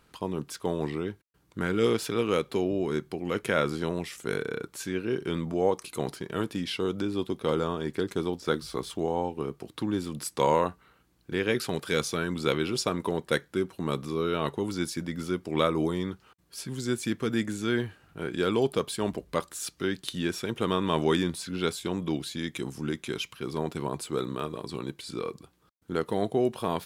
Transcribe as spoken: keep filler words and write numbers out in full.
prendre un petit congé. Mais là, c'est le retour et pour l'occasion, je fais tirer une boîte qui contient un t-shirt, des autocollants et quelques autres accessoires pour tous les auditeurs. Les règles sont très simples, vous avez juste à me contacter pour me dire en quoi vous étiez déguisé pour l'Halloween. Si vous étiez pas déguisé, il euh, y a l'autre option pour participer qui est simplement de m'envoyer une suggestion de dossier que vous voulez que je présente éventuellement dans un épisode. Le concours prend